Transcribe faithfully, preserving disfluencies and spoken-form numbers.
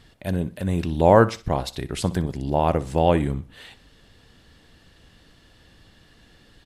And, an, and a large prostate, or something with a lot of volume,